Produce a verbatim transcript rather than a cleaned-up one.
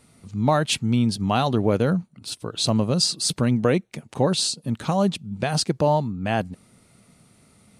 March means milder weather for some of us. Spring break, of course, and college basketball madness.